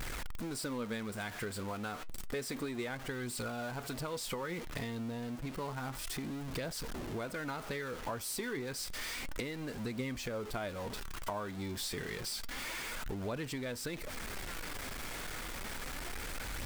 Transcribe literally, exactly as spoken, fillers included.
in the similar vein with actors and whatnot. Basically, the actors uh, have to tell a story, and then people have to guess whether or not they are, are serious in the game show titled Are You Serious? What did you guys think?